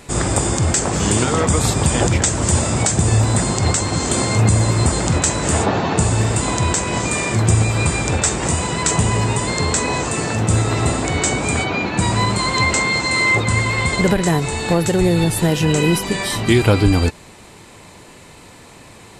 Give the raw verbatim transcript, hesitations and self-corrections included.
Nervous tension. Dobar dan, pozdravljaju vas Snežana Ristić i Radonja.